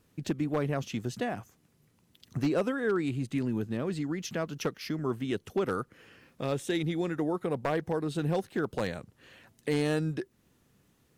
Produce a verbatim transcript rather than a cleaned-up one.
to be White House Chief of Staff. The other area he's dealing with now is he reached out to Chuck Schumer via Twitter, uh, saying he wanted to work on a bipartisan health care plan. And